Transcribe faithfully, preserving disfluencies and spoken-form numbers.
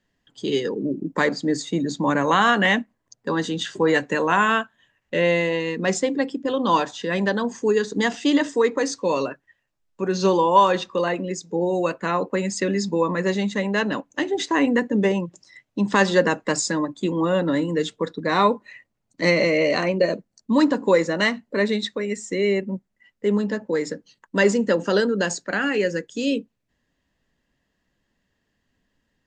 que o, o pai dos meus filhos mora lá, né? Então a gente foi até lá, é, mas sempre aqui pelo norte. Ainda não fui. Eu, minha filha foi com a escola para o zoológico lá em Lisboa, tal, conheceu Lisboa, mas a gente ainda não. A gente está ainda também em fase de adaptação aqui, um ano ainda de Portugal, é, ainda muita coisa, né? Para a gente conhecer, tem muita coisa. Mas então, falando das praias aqui,